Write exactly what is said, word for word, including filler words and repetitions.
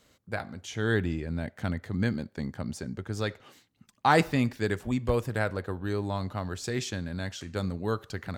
that maturity and that kind of commitment thing comes in. Because like, I think that if we both had had like a real long conversation and actually done the work to kind